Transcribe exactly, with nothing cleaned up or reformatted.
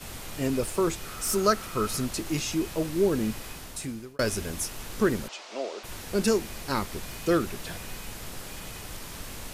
and the first select person to issue a warning to the residents, pretty much ignored, until after the third attack.